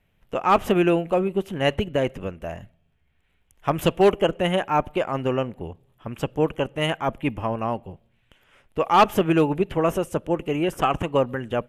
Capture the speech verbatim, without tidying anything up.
तो आप सभी लोगों का भी कुछ नैतिक दायित्व बनता है। हम सपोर्ट करते हैं आपके आंदोलन को, हम सपोर्ट करते हैं आपकी भावनाओं को, तो आप सभी लोग भी थोड़ा सा सपोर्ट करिए सार्थक गवर्नमेंट जॉब